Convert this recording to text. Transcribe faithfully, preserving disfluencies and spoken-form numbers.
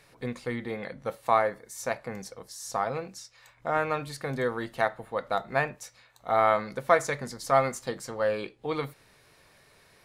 including the five seconds of silence. And I'm just going to do a recap of what that meant. Um, the five seconds of silence takes away all of